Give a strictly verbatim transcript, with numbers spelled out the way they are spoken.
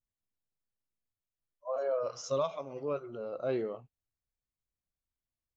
ايوه الصراحه موضوع ال- ايوه